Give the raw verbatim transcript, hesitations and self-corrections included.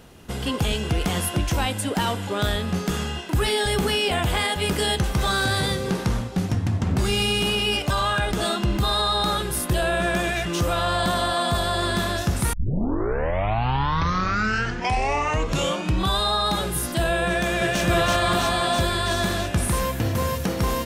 Angry as we try to outrun. Really, we are having good fun. We are the Monster Trucks. We are the Monster Trucks.